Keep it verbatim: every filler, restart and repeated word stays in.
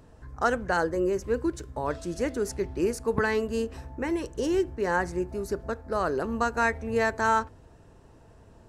और अब डाल देंगे इसमें कुछ और चीज़ें जो इसके टेस्ट को बढ़ाएंगी। मैंने एक प्याज ली थी, उसे पतला और लंबा काट लिया था।